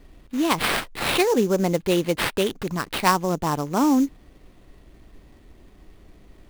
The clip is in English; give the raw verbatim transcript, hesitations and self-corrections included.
Yes, surely women of David's state did not travel about alone.